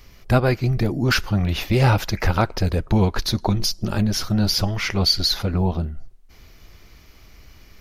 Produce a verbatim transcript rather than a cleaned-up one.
Dabei ging der ursprünglich wehrhafte Charakter der Burg zugunsten eines Renaissanceschlosses verloren.